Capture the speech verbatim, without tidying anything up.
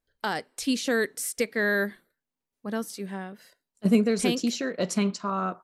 uh, t-shirt, sticker. What else do you have? I think there's tank. a t-shirt, a tank top,